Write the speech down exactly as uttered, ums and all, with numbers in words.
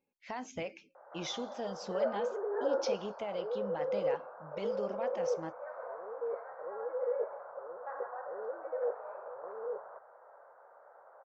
Hansek izutzen zuenaz hitz egitearekin batera beldur bat asmatu.